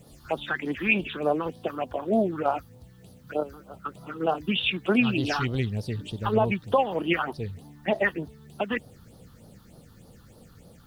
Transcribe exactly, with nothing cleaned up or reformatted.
al sacrificio, alla lotta alla paura, eh, alla disciplina, disciplina sì, alla vittoria. Sì. Eh, eh,